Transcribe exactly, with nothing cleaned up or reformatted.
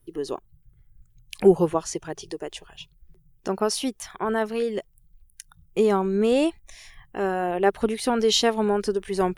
si besoin, ou revoir ses pratiques de pâturage. Donc ensuite, en avril et en mai, euh, la production des chèvres monte de plus en